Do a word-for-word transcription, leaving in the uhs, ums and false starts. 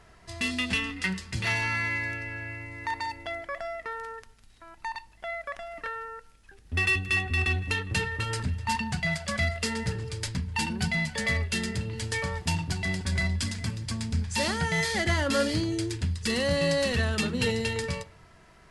Será, mami, será, mami,